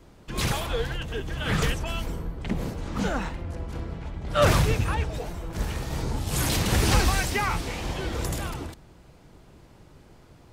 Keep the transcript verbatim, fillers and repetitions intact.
超的日子就在前方。别开火！快放下！